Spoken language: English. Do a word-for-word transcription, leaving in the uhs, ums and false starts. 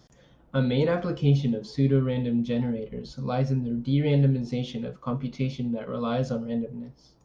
A main application of pseudorandom generators lies in the de-randomization of computation that relies on randomness.